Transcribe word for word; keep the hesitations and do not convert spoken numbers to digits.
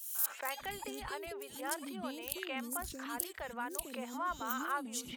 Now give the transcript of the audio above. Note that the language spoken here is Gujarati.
ફેકલ્ટી અને વિદ્યાર્થીઓને કેમ્પસ ખાલી કરવાનું કહેવામાં આવ્યું